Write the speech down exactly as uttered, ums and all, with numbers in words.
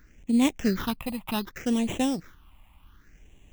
In that case, I could have judged for myself.